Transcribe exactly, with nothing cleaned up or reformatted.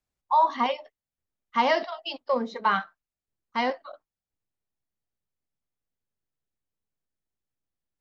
哦，还还要做运动是吧？还要做